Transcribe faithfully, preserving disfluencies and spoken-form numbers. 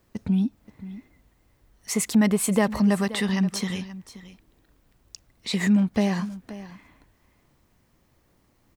cette nuit, c'est ce qui m'a décidé à prendre la voiture et à me tirer. J'ai vu mon père.